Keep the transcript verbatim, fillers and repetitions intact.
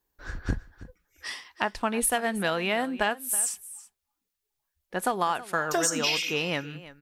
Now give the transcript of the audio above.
At twenty-seven million, that's that's a lot for a really old game.